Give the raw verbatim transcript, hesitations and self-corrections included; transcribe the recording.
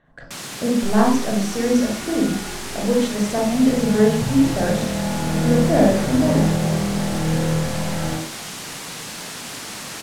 It is the last of a series of three, of which the second is verged from the first, and the third from the fourth.